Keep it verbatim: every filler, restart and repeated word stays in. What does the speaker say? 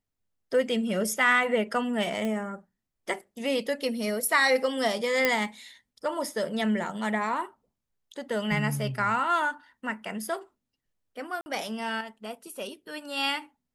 Tôi tìm hiểu sai về công nghệ, ờ, chắc vì tôi tìm hiểu sai về công nghệ cho nên là có một sự nhầm lẫn ở đó. Tôi tưởng là nó sẽ có Ừm, ờ, mặt cảm xúc. Cảm ơn bạn ờ, đã chia sẻ giúp tôi nha.